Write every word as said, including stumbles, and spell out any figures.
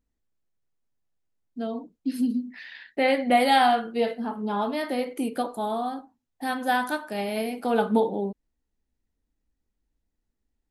Đúng. Thế đấy là việc học nhóm nhé. Thế thì cậu có tham gia các cái câu lạc bộ